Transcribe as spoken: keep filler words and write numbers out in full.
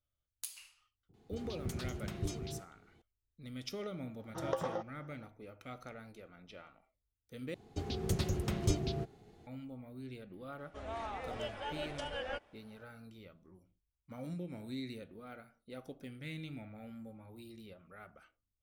Umbo la mraba ni zuri sana. Nimechora maumbo matatu ya mraba na kuyapaka rangi ya manjano. Pembeni maumbo mawili ya duara kama mpira yenye rangi ya bluu. Maumbo mawili ya duara yako pembeni mwa maumbo mawili ya mraba.